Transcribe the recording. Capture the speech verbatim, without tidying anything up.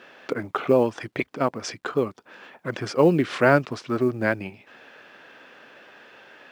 and clothes he picked up as he could, and his only friend was little Nanny.